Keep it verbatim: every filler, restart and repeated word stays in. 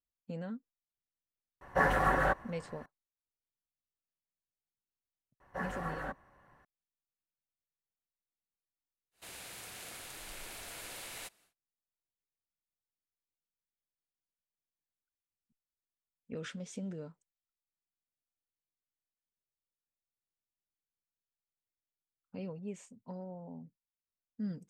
你呢？没错，你怎么样？有什么心得？很有意思哦。嗯，